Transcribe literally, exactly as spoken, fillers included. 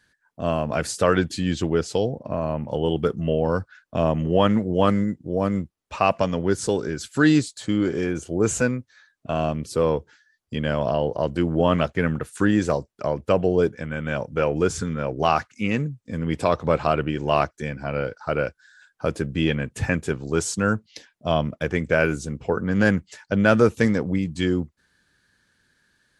Um, I've started to use a whistle um, a little bit more. Um, one, one, one pop on the whistle is freeze. Two is listen. Um, so, you know, I'll I'll do one. I'll get them to freeze. I'll I'll double it, and then they'll they'll listen. They'll lock in, and we talk about how to be locked in, how to how to how to be an attentive listener. Um, I think that is important. And then another thing that we do